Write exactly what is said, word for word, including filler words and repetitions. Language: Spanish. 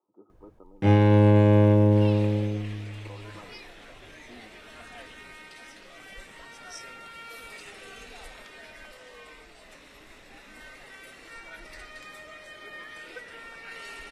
que supuestamente